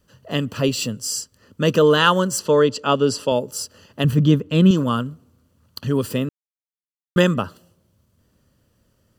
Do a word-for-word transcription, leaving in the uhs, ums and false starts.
and patience. Make allowance for each other's faults and forgive anyone who offends. Remember,